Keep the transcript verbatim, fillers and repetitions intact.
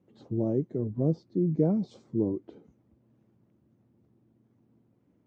It's like a rusty gas float.